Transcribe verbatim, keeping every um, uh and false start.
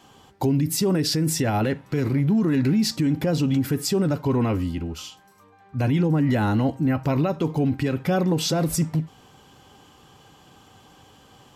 condizione essenziale per ridurre il rischio in caso di infezione da coronavirus. Danilo Magliano ne ha parlato con Piercarlo Sarzi Puttana.